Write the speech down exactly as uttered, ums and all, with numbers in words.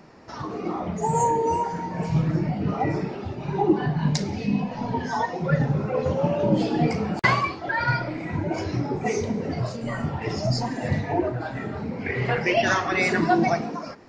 Picture ako rin ng buhay.